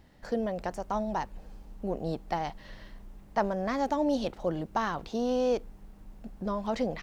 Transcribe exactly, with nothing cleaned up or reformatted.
ขึ้นมันก็จะต้องแบบหงุดหงิดแต่แต่มันน่าจะต้องมีเหตุผลหรือเปล่าที่น้องเขาถึงท